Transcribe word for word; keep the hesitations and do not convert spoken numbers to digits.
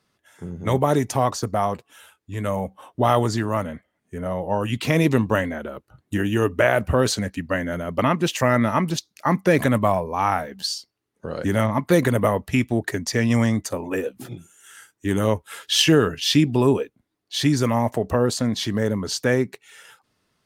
Mm-hmm. Nobody talks about, you know, why was he running? You know, or you can't even bring that up. You're you're a bad person if you bring that up. But I'm just trying to, I'm just, I'm thinking about lives. Right. You know, I'm thinking about people continuing to live. Mm-hmm. You know, sure, she blew it. She's an awful person. She made a mistake.